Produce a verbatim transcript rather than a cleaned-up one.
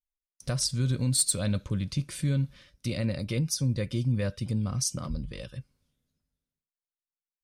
Das würde uns zu einer Politik führen, die eine Ergänzung der gegenwärtigen Maßnahmen wäre.